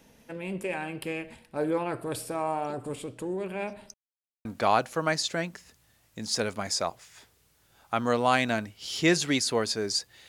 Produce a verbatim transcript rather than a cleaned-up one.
Anche allora questa, questo tour. God for my strength instead of myself. I'm relying on His resources